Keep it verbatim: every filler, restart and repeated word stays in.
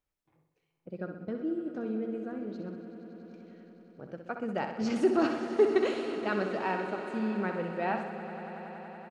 Elle était comme, ben oui, ton human design. J'ai comme, what the fuck is that? Je sais pas. Là, elle m'a sorti My Body Graph.